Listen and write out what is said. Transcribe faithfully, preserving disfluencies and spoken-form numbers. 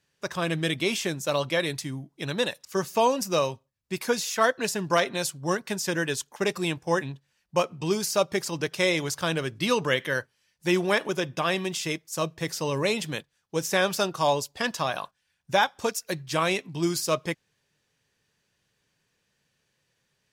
the kind of mitigations that I'll get into in a minute. For phones, though, because sharpness and brightness weren't considered as critically important, but blue subpixel decay was kind of a deal breaker, they went with a diamond-shaped subpixel arrangement, what Samsung calls pentile. That puts a giant blue subpixel